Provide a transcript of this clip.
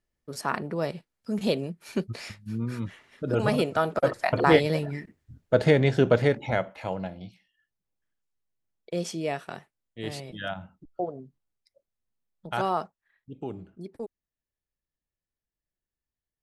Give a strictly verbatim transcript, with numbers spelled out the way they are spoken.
สุสานด้วยเพิ่งเห็น อืมเพิ่งมาเดี๋ยวโทษเห็นตอนเปิดแฟลชไลประเทศท์อะไรเงี้ยประเทศนี้คือประเทศแถบแถวไหนเอเชียค่ะเอใช่เชียญี่ปุ่นแล้วอ่ะก็ญี่ปุ่นญี่ปุ่น